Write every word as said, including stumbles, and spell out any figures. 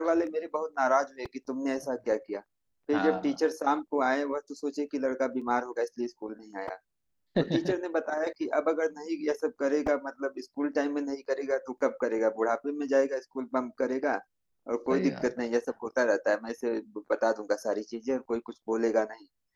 वाले मेरे बहुत नाराज हुए कि तुमने ऐसा क्या किया। फिर जब हाँ। टीचर शाम को आए, वह तो सोचे कि लड़का बीमार होगा इसलिए स्कूल नहीं आया। तो टीचर ने बताया कि अब अगर नहीं यह सब करेगा, मतलब स्कूल टाइम में नहीं करेगा तो कब करेगा, बुढ़ापे में जाएगा स्कूल बंक करेगा और कोई सही दिक्कत बात। नहीं, यह सब होता रहता है, मैं इसे बता दूंगा सारी चीजें और कोई कुछ बोलेगा नहीं।